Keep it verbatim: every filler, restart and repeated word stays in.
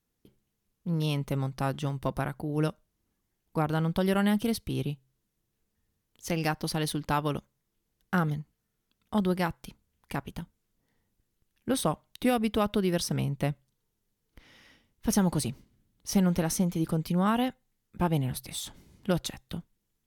Niente montaggio un po' paraculo. Guarda, non toglierò neanche i respiri. Se il gatto sale sul tavolo, amen. Ho due gatti, capita. Lo so, ti ho abituato diversamente. Facciamo così. Se non te la senti di continuare, va bene lo stesso. Lo accetto.